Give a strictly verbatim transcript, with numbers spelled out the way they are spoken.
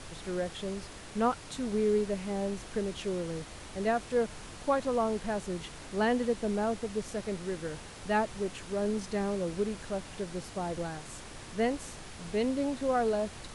directions, not to weary the hands prematurely, and after quite a long passage, landed at the mouth of the second river, that which runs down a woody cleft of the spyglass. Thence, bending to our left,